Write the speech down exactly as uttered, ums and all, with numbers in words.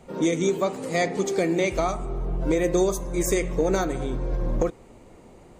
यही वक्त है कुछ करने का, मेरे दोस्त इसे खोना नहीं।